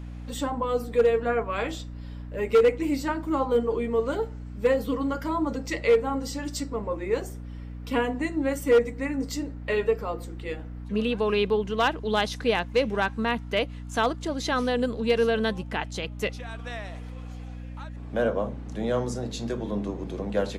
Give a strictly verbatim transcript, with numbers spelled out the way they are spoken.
düşen bazı görevler var. E, gerekli hijyen kurallarına uymalı ve zorunda kalmadıkça evden dışarı çıkmamalıyız. Kendin ve sevdiklerin için evde kal Türkiye. Milli voleybolcular Ulaş Kıyak ve Burak Mert de sağlık çalışanlarının uyarılarına dikkat çekti. Merhaba, dünyamızın içinde bulunduğu bu durum gerçekten